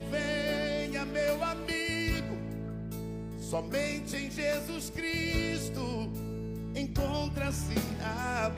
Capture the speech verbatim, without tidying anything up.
Venha, meu amigo, somente em Jesus Cristo encontra-se a